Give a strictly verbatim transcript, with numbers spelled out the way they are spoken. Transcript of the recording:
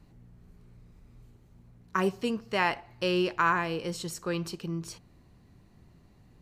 I think that A I is just going to continue